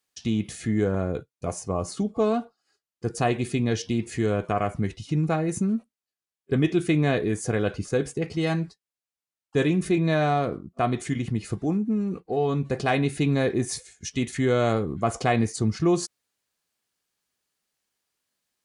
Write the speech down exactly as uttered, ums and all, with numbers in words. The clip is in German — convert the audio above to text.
steht für das war super, der Zeigefinger steht für darauf möchte ich hinweisen, der Mittelfinger ist relativ selbsterklärend, der Ringfinger, damit fühle ich mich verbunden und der kleine Finger ist, steht für was Kleines zum Schluss.